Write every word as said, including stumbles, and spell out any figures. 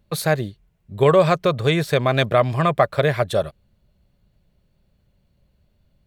ସାରି, ଗୋଡ଼ହାତ ଧୋଇ ସେମାନେ ବ୍ରାହ୍ମଣ ପାଖରେ ହାଜର ।